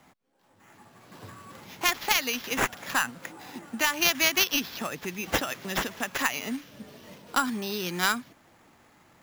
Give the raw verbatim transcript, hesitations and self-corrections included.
Herr Fellig ist krank. Daher werde ich heute die Zeugnisse verteilen. Ach nee, ne?